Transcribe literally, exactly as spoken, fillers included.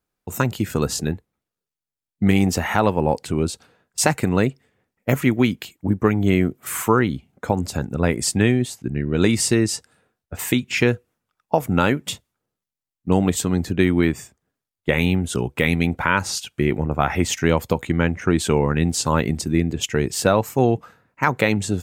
Well, thank you for listening. It means a hell of a lot to us. Secondly, every week we bring you free content, the latest news, the new releases, a feature of note, normally something to do with games or gaming past, be it one of our history of documentaries or an insight into the industry itself, or how games have